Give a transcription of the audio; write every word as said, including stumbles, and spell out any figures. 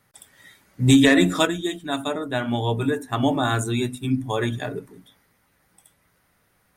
دیگری کار یک نفر را در مقابل تمام اعضای تیم پاره کرده بود.